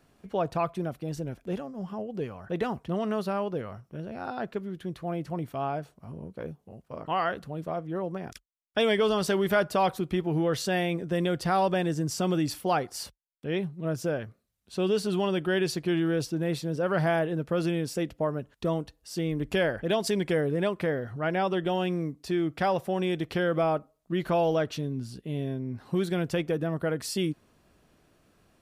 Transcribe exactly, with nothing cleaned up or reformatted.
People I talk to in Afghanistan, they don't know how old they are. They don't. No one knows how old they are. They're like, ah, I could be between twenty and twenty-five. Oh, okay. Well, fuck. All right, twenty-five-year-old man. Anyway, it goes on to say, we've had talks with people who are saying they know Taliban is in some of these flights. See what I say? So this is one of the greatest security risks the nation has ever had, and the President of the State Department don't seem to care. They don't seem to care. They don't care. Right now, they're going to California to care about recall elections and who's going to take that Democratic seat.